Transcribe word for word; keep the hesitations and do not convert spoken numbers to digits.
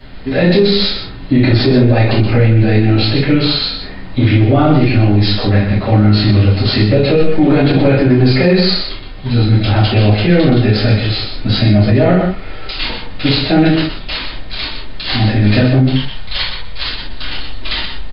Edges, you can see them by comparing the inner stickers. If you want, you can always correct the corners in order to see better. I'm going to correct it in this case. I'm just going to have yellow here and these edges the same as they are. Just turn it until you get them.